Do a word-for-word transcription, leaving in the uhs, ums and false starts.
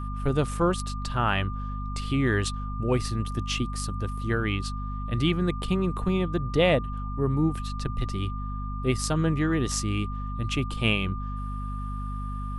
For the first time, tears moistened the cheeks of the Furies, and even the king and queen of the dead were moved to pity. They summoned Eurydice, and she came,